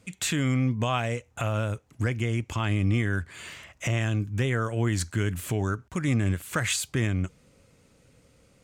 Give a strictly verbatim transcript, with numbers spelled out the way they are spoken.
tune by a reggae pioneer, and they are always good for putting a fresh spin